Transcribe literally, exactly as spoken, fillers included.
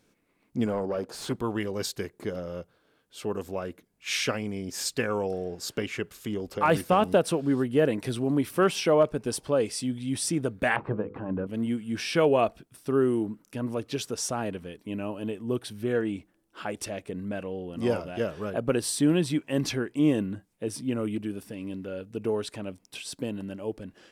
you know, like super realistic, uh, sort of like shiny, sterile spaceship feel to everything. I thought that's what we were getting, because when we first show up at this place, you you see the back of it kind of, and you you show up through kind of like just the side of it, you know, and it looks very high tech and metal and yeah, all that. Yeah, right. But as soon as you enter in, as you know, you do the thing and the the doors kind of spin and then open,